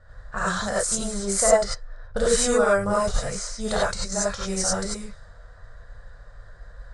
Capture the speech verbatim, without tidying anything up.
Ah, that's easily said, but if you were in my place, you'd act exactly as I do.